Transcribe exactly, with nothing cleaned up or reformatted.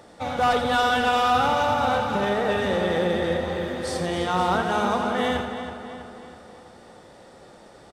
दयाना थे सयाना में